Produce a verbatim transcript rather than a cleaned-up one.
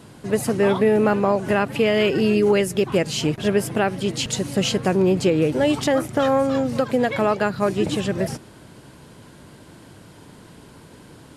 By sobie robiły mamografię i U S G piersi, żeby sprawdzić, czy coś się tam nie dzieje. No i często do ginekologa chodzić, żeby